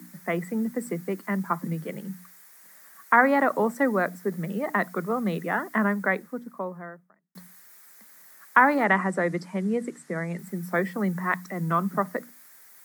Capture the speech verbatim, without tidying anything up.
facing the Pacific and Papua New Guinea. Arietta also works with me at Goodwill Media, and I'm grateful to call her a friend. Arietta has over ten years' experience in social impact and non-profit